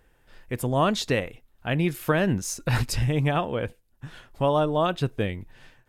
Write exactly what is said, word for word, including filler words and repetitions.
It's a launch day. I need friends to hang out with while I launch a thing.